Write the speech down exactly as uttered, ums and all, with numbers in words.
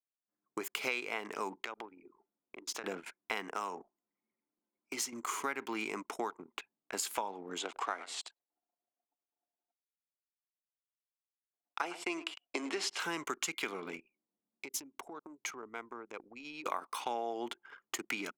with K N O W instead of N O, is incredibly important as followers of Christ. I think in this time particularly, it's important to remember that we are called to be a